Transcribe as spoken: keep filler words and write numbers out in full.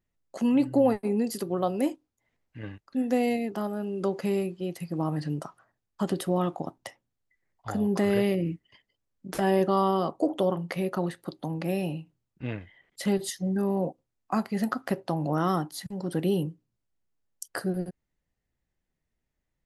국립공원에 음. 있는지도 몰랐네? 음. 근데 나는 너 계획이 되게 마음에 든다. 다들 좋아할 것 같아. 어, 그래? 근데 내가 꼭 너랑 계획하고 싶었던 게 응. 제일 중요하게 생각했던 거야, 친구들이. 그